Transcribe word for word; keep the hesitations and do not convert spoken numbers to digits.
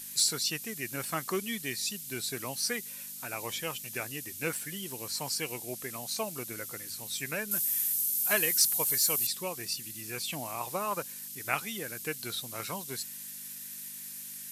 Société des Neuf Inconnus décide de se lancer à la recherche du dernier des neuf livres censés regrouper l'ensemble de la connaissance humaine. Alex, professeur d'histoire des civilisations à Harvard, et Marie à la tête de son agence de...